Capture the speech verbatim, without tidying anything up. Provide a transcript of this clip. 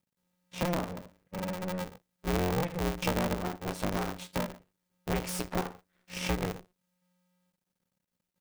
şey var. Yeni ülkeler var. Mesela işte Meksika, Şili,